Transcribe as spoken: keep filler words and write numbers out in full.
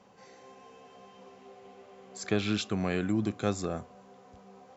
скажи что моя люда коза